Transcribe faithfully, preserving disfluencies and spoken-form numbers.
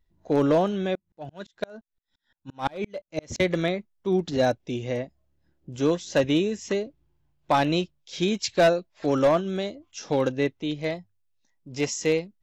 colon में पहुंचकर mild acid में टूट जाती है, जो शरीर से पानी खींचकर कोलोन में छोड़ देती है, जिससे